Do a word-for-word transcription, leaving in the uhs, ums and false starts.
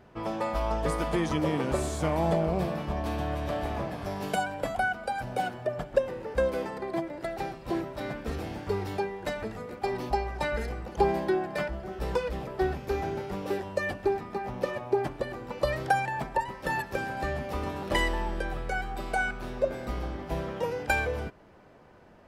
It's the vision in a song.